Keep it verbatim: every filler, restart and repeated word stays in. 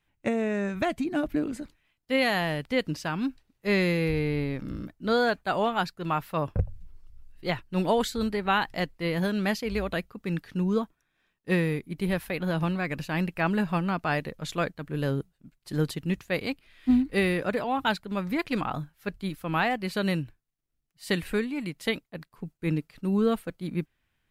Øh, hvad er din oplevelse? Det er, det er den samme. Øh, noget, der overraskede mig for ja, nogle år siden, det var, at øh, jeg havde en masse elever, der ikke kunne binde knuder øh, i det her fag, der hedder håndværk og design. Det gamle håndarbejde og sløjd, der blev lavet, lavet til et nyt fag. Ikke? Mm. Øh, og det overraskede mig virkelig meget, fordi for mig er det sådan en selvfølgelig ting at kunne binde knuder, fordi vi